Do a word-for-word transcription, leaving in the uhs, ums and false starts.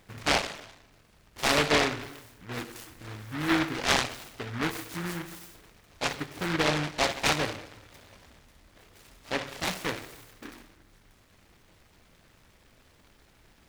However, the reveal to us the mystery of the kingdom of heaven, of success.